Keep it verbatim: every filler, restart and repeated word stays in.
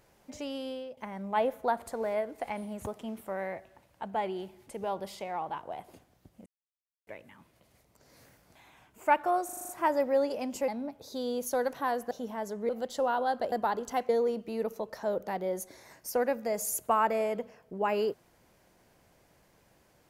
And life left to live, and he's looking for a buddy to be able to share all that with. He's right now. Freckles has a really interesting, he sort of has, the, he has a real of a Chihuahua, but the body type, really beautiful coat that is sort of this spotted white.